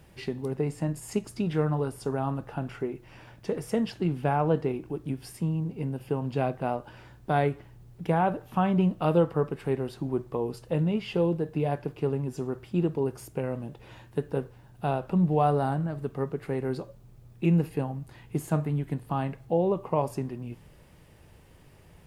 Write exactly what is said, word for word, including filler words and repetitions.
where they sent sixty journalists around the country to essentially validate what you've seen in the film Jagal by gather, finding other perpetrators who would boast. And they showed that the act of killing is a repeatable experiment, that the uh, pembualan of the perpetrators in the film is something you can find all across Indonesia.